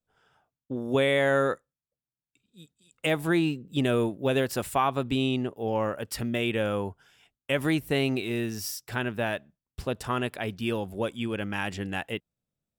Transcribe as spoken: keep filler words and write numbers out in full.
where every, you know, whether it's a fava bean or a tomato, everything is kind of that platonic ideal of what you would imagine that it